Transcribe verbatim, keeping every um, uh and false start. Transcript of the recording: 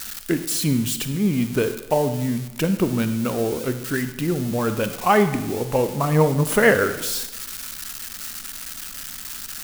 It seems to me that all you gentlemen know a great deal more than I do about my own affairs.